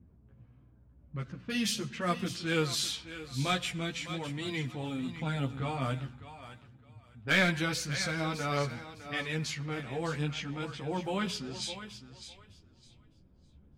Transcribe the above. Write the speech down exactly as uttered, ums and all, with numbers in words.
But the Feast of Trumpets is much, much more meaningful in the plan of God than just the sound of an instrument or instruments or voices.